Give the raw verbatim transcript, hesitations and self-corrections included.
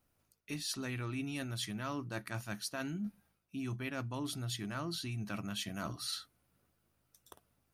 És l'aerolínia nacional de Kazakhstan i opera vols nacionals i internacionals.